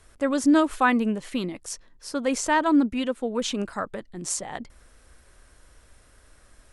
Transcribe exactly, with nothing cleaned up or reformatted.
There was no finding the phoenix, so they sat on the beautiful wishing carpet and said,